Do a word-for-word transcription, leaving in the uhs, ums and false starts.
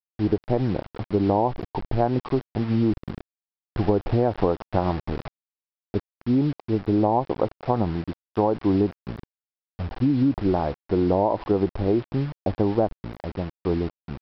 independence of the laws of Copernicus and Newton. To Voltaire, for example, it seemed that the laws of astronomy destroyed religion, and he utilized the law of gravitation as a weapon against religion.